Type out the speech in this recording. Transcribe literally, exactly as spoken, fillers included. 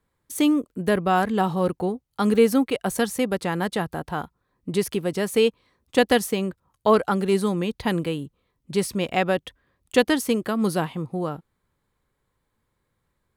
سنگھ دربار لاہور کو انگریزوں کے اثر سے بچانا چاہتا تھا جس کی وجہ سے چتر سنگھ اور انگریزوں میں ٹھن گئی جس میں ایبٹ چتر سنگھ کا مزاحم ہوا ۔